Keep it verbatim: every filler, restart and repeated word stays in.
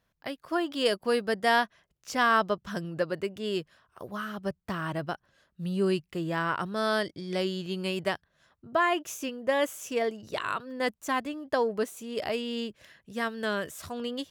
ꯑꯩꯈꯣꯏꯒꯤ ꯑꯀꯣꯏꯕꯗ ꯆꯥꯕ ꯐꯪꯗꯕꯗꯒꯤ ꯑꯋꯥꯕ ꯇꯥꯔꯕ ꯃꯤꯑꯣꯏ ꯀꯌꯥ ꯑꯃ ꯂꯩꯔꯤꯉꯩꯗ ꯕꯥꯏꯛꯁꯤꯡꯗ ꯁꯦꯜ ꯌꯥꯝꯅ ꯆꯥꯗꯤꯡ ꯇꯧꯕꯁꯤ ꯑꯩ ꯌꯥꯝꯅ ꯁꯥꯎꯅꯤꯡꯢ ꯫